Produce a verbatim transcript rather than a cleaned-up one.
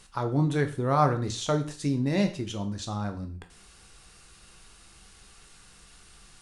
I wonder if there are any South Sea natives on this island.